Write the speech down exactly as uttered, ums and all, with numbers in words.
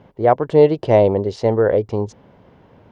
The opportunity came in December eighteen